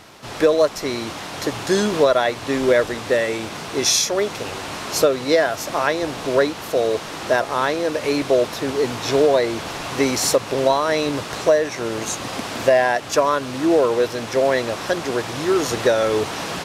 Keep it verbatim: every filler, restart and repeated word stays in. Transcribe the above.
ability to do what I do every day is shrinking. So yes, I am grateful that I am able to enjoy the sublime pleasures that John Muir was enjoying a hundred years ago